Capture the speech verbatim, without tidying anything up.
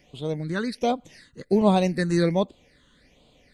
de mundialista, unos han entendido el mote